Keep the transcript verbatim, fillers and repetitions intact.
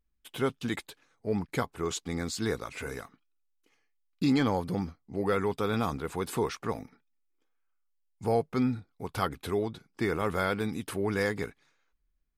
outtröttligt om kapprustningens ledartröja. Ingen av dem vågar låta den andra få ett försprång. Vapen och taggtråd delar världen i två läger